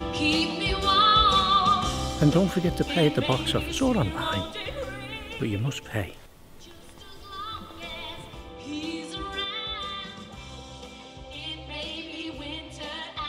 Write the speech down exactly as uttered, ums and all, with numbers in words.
Keep me warm. And don't forget to pay at the box office or online. But you must pay.